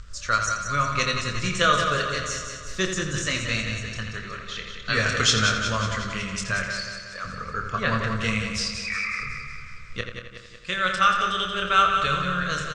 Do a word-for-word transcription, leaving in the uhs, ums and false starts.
It's trust. We won't get into the details, but it fits in the same vein as the ten thirty-one exchange. Yeah, it's pushing that long-term gains tax down the road, or yeah, long-term yeah. gains. Yep, yep, yep. Okay, we'll talk a little bit about donor as